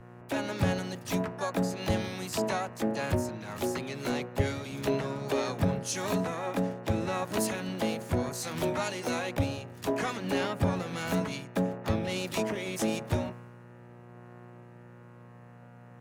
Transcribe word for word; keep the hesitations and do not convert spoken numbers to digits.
Found the man on the jukebox and then we start to dance. And now I'm singing like, girl, you know I want your love. Your love was handmade for somebody like me. Come on now, follow my lead. I may be crazy, don't